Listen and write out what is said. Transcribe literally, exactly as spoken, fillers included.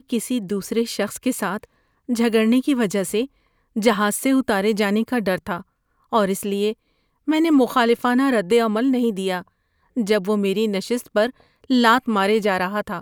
کسی دوسرے شخص کے ساتھ جھگڑنے کی وجہ سے جہاز سے اتارے جانے کا ڈر تھا اور اس لیے میں نے مخالفانہ رد عمل نہیں دیا جب وہ میری نشست پر لات مارے جا رہا تھا۔